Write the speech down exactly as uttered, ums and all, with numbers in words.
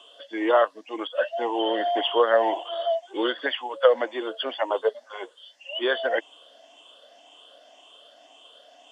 يعرف تونس اكثر ويكتشفوها ويكتشفوا تو مدينه سوسه ما زالت ياسر